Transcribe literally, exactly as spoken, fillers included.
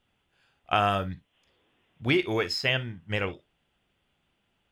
Um, we Sam made a